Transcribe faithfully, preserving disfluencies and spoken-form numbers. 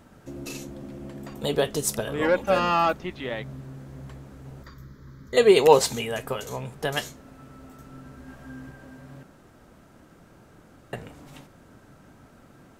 Maybe I did spell it wrong. You're at uh, T G A. Maybe it was me that got it wrong, damn it.